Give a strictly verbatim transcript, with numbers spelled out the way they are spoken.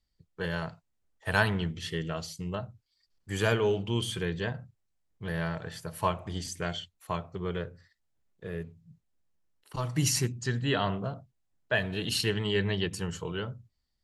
veya herhangi bir şeyle aslında güzel olduğu sürece veya işte farklı hisler, farklı böyle e, farklı hissettirdiği anda bence işlevini yerine getirmiş oluyor.